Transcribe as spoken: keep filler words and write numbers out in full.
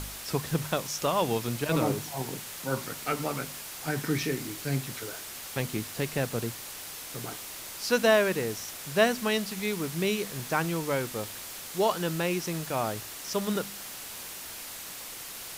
talking about Star Wars and Jedi. Oh, oh, perfect. I love it. I appreciate you. Thank you for that. Thank you. Take care, buddy. Bye-bye. So there it is. There's my interview with me and Daniel Roebuck. What an amazing guy. Someone that